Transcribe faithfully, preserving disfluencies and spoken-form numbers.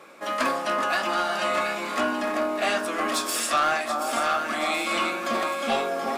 Am I ever to fight for me?